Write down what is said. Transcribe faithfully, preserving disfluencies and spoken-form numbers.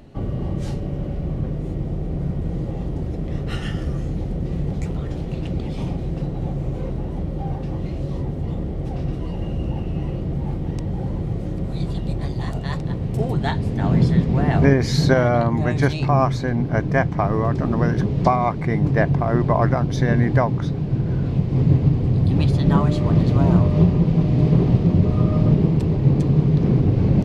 That's nice as well. This, um, we're just passing a depot. I don't know whether it's Barking Depot, but I don't see any dogs. You missed a nice one as well.